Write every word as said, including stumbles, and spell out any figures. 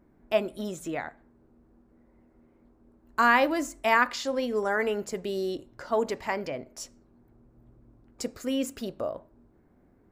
and easier. I was actually learning to be codependent, to please people,